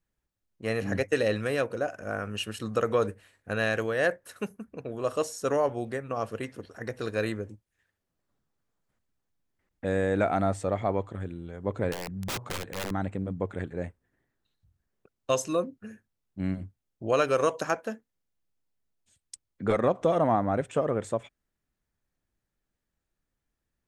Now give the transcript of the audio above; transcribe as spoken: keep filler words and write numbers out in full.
يعني مم. الحاجات العلميه وكده لا، آه، مش مش للدرجه دي. انا روايات وبالاخص رعب وجن وعفاريت والحاجات الغريبه دي. أه لا، انا الصراحه بكره ال... بكره ال... بكره القرايه، معنى كلمه بكره القرايه. اصلا امم. ولا جربت حتى؟ جربت اقرا، ما ما عرفتش اقرا غير صفحه.